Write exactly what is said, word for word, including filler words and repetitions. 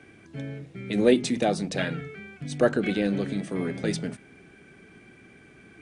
In late two thousand ten, Sprecher began looking for a replacement.